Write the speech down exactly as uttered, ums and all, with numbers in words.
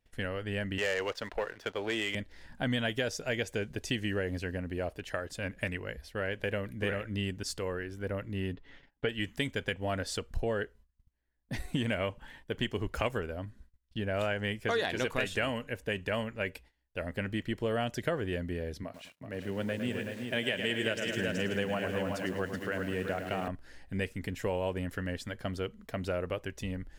you know, the N B A, what's important to the league. And I mean, I guess I guess the, the T V ratings are going to be off the charts in, anyways, right? They don't they right. don't need the stories. They don't need, but you'd think that they'd want to support, you know, the people who cover them. You know, I mean, because oh, yeah, no if question. they don't, if they don't, like, there aren't going to be people around to cover the N B A as much. Maybe when they need it. And again, maybe that's the truth. Maybe they want everyone to be working for N B A dot com and they can control all the information that comes up comes out about their team